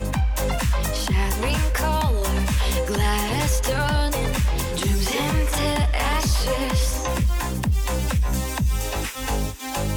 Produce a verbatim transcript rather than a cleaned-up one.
Shattering color, glass turning dreams into ashes.